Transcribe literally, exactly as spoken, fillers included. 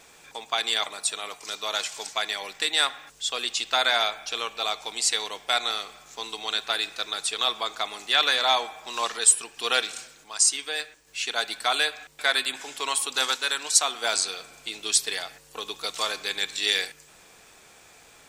Compania națională Hunedoara și compania Oltenia, solicitarea celor de la Comisia Europeană, Fondul Monetar Internațional, Banca Mondială, erau unor restructurări masive și radicale, care din punctul nostru de vedere nu salvează industria producătoare de energie